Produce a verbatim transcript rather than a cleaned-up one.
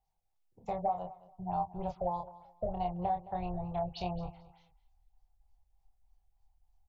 They're about as, you know, beautiful, feminine, nurturing, and nourishing